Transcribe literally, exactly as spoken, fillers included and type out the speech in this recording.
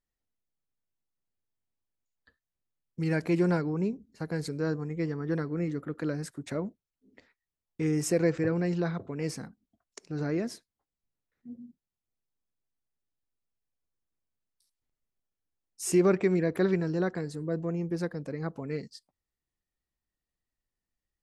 Mira que Yonaguni, esa canción de Bad Bunny que se llama Yonaguni, yo creo que la has escuchado, eh, se refiere a una isla japonesa. ¿Lo sabías? Sí, porque mira que al final de la canción Bad Bunny empieza a cantar en japonés.